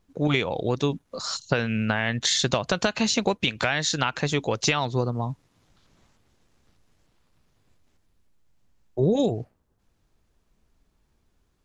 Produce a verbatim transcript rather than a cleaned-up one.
贵哦，我都很难吃到。但它开心果饼干是拿开心果酱做的吗？哦，